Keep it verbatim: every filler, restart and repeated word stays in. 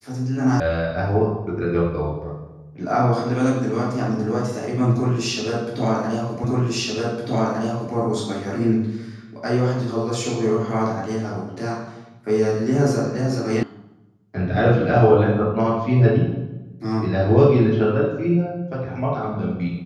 فتدل انا. آه، قهوة فكرة جامدة والله. القهوة خلي بالك دلوقتي، يعني دلوقتي تقريبا كل الشباب بتقعد عليها كبار، كل الشباب بتقعد عليها كبار وصغيرين، وأي واحد يخلص شغل يروح يقعد عليها وبتاع. فهي ليها ز... ليها زباين. انت عارف القهوة اللي احنا بنقعد فيها دي، اه. القهوجي اللي شغال فيها فاتح مطعم جنبينا.